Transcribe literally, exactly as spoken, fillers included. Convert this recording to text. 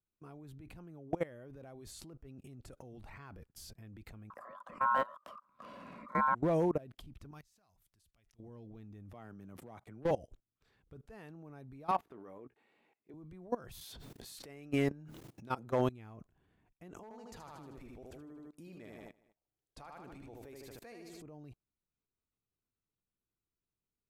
I was becoming aware that I was slipping into old habits and becoming a road I'd keep to myself, despite the whirlwind environment of rock and roll. But then, when I'd be off the road, it would be worse, staying in, not going out, and only talking to people through email. Talking to people face to face would only